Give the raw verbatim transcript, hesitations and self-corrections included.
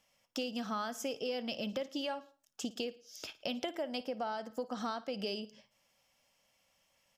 कि यहाँ से एयर ने एंटर किया, ठीक है। एंटर करने के बाद वो कहाँ पे गई,